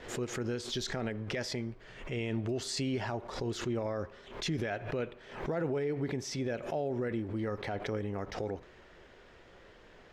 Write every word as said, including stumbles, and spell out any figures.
foot for this, just kind of guessing, and we'll see how close we are to that. But right away, we can see that already we are calculating our total.